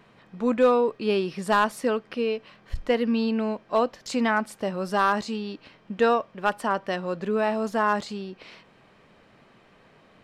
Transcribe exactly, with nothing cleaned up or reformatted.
budou jejich zásilky v termínu od třináctého září do dvacátého druhého září.